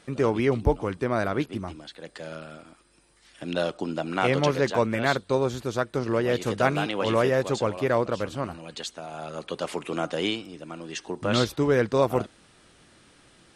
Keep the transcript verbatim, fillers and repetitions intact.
obvié un poco el tema de la víctima. Hemos de condenar todos estos actos, lo haya hecho Dani o lo haya hecho cualquiera otra persona. No estuve del todo afortunado.